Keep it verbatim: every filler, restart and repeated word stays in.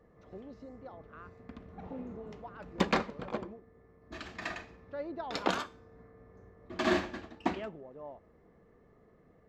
重新调查空中挖掘者的内幕。这一调查，结果就